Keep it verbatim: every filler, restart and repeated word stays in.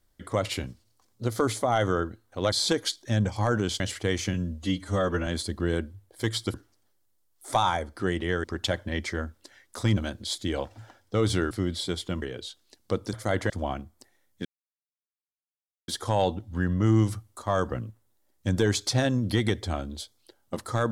Good question. The first five are like sixth and hardest transportation, decarbonize the grid, fix the five great areas, protect nature, clean cement and steel. Those are food system areas. But the tri-track one is called remove carbon. And there's ten gigatons of carbon